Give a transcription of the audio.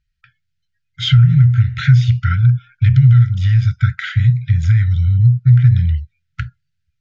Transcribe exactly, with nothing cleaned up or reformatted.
Selon le plan principal, les bombardiers attaqueraient les aérodromes en pleine nuit.